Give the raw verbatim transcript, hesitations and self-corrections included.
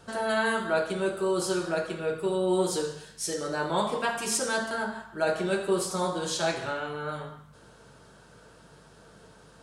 Voilà qui me cause, voilà qui me cause, c'est mon amant qui est parti ce matin, voilà qui me cause tant de chagrin.